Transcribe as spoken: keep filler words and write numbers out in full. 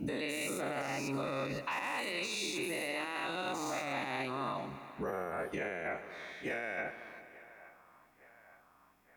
Right, yeah, yeah.